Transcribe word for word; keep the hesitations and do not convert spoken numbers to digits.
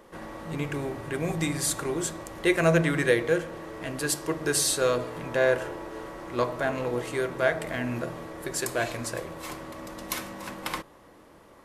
you need to remove these screws, take another D V D writer and just put this uh, entire lock panel over here back and uh, fix it back inside.